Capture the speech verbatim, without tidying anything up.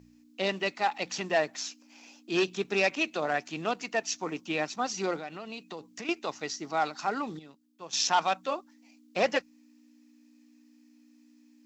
έντεκα εξήντα έξι. Η Κυπριακή τώρα κοινότητα της πολιτείας μας διοργανώνει το τρίτο φεστιβάλ Χαλούμιου το Σάββατο έντεκα